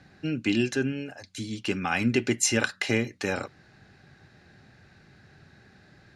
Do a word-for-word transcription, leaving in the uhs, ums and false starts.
bilden die Gemeindebezirke der